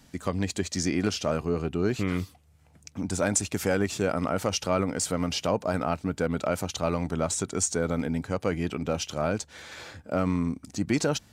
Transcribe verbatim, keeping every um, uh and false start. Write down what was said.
Die kommt nicht durch diese Edelstahlröhre durch. Hm. Und das einzig Gefährliche an Alpha-Strahlung ist, wenn man Staub einatmet, der mit Alpha-Strahlung belastet ist, der dann in den Körper geht und da strahlt. Ähm, die Beta